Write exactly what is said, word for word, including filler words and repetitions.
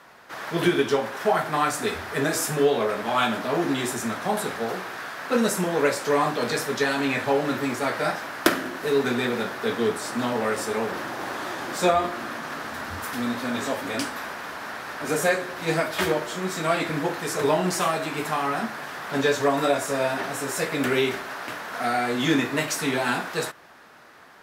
will do the job quite nicely in a smaller environment. I wouldn't use this in a concert hall, but in a small restaurant or just for jamming at home and things like that, it'll deliver the, the goods, no worries at all. So, I'm going to turn this off again. As I said, you have two options. You know, you can hook this alongside your guitar amp and just run it as a, as a secondary uh, unit next to your amp. Just